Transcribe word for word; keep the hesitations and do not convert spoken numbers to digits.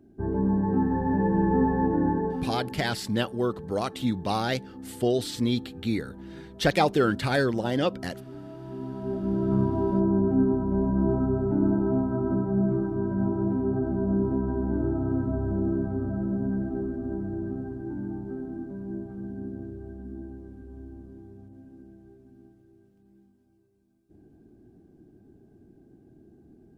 Podcast Network, brought to you by Full Sneak Gear. Check out their entire lineup at